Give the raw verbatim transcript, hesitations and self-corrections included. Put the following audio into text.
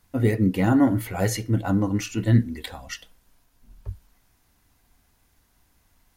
werden gerne und fleißig mit anderen Studenten getauscht.